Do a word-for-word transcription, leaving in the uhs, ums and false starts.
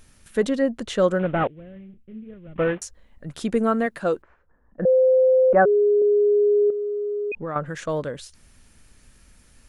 fidgeted the children about wearing India rubbers and keeping on their coats, and were on her shoulders.